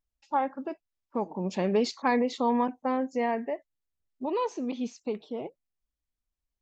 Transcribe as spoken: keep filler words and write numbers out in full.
Farkı da çokmuş. Yani beş kardeş olmaktan ziyade. Bu nasıl bir his peki?